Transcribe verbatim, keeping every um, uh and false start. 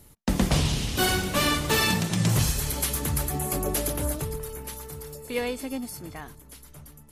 비오에이 세계뉴스입니다.